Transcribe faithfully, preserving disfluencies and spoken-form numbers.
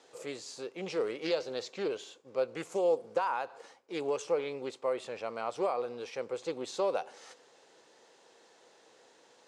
his injury, he has an excuse, but before that, he was struggling with Paris Saint-Germain as well, in the Champions League we saw that.